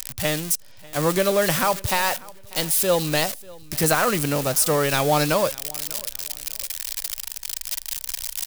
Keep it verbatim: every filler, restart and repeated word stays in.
pens, and we're going to learn how Pat and Phil met, because I don't even know that story, and I want to know it.